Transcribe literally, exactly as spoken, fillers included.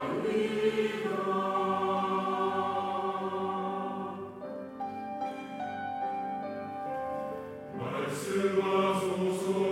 말씀하소서.